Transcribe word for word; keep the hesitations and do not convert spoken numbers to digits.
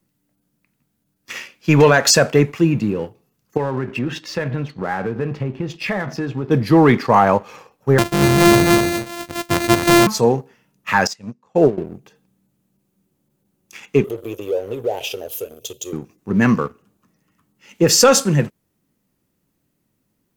He will accept a plea deal for a reduced sentence rather than take his chances with a jury trial where counsel has him cold. It would be the only rational thing to do. Remember, if Sussman had